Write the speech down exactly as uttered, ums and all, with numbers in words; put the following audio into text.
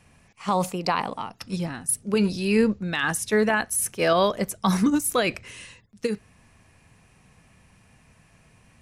healthy dialogue. Yes. When you master that skill, it's almost like the